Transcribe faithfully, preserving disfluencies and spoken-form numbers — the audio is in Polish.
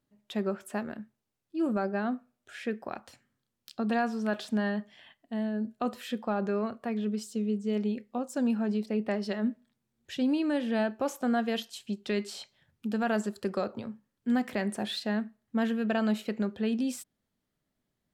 czego chcemy. I uwaga, przykład. Od razu zacznę od przykładu, tak żebyście wiedzieli, o co mi chodzi w tej tezie. Przyjmijmy, że postanawiasz ćwiczyć dwa razy w tygodniu. Nakręcasz się, masz wybraną świetną playlist,